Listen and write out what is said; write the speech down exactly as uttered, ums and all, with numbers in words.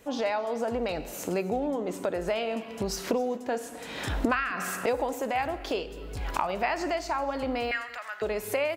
Congela os alimentos, legumes, por exemplo, frutas, mas eu considero que ao invés de deixar o alimento amadurecer